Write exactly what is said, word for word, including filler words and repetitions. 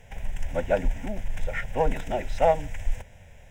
Но я люблю, за что, не знаю сам.